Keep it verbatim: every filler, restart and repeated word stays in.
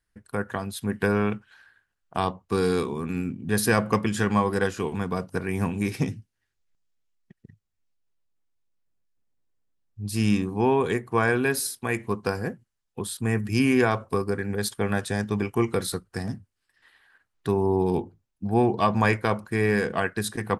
का ट्रांसमीटर। आप अ, उन जैसे आप कपिल शर्मा वगैरह शो में बात कर रही होंगी। जी, वो एक वायरलेस माइक होता है। उसमें भी आप अगर इन्वेस्ट करना चाहें तो बिल्कुल कर सकते हैं। तो वो आप माइक आपके आर्टिस्ट के